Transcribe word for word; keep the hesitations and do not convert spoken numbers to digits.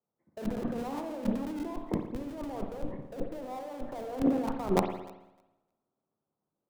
El personaje de Jumbo Miyamoto es llevado al Salón de la Fama.